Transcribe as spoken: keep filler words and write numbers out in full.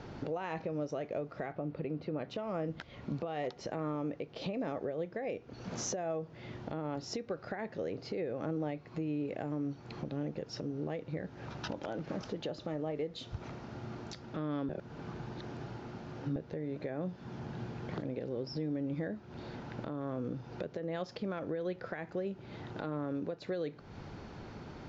black and was like, oh crap, I'm putting too much on, but um, it came out really great. So uh, super crackly too, unlike the, um, hold on, I get some light here. Hold on, I have to adjust my lightage. Um, but there you go. I'm trying to get a little zoom in here. Um, but the nails came out really crackly. Um, what's really